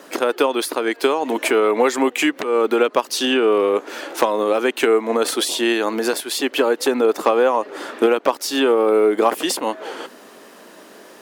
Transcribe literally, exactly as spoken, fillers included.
créateur de Stravector, donc euh, moi je m'occupe euh, de la partie, enfin euh, avec euh, mon associé, un de mes associés Pierre-Étienne Travers, de la partie euh, graphisme.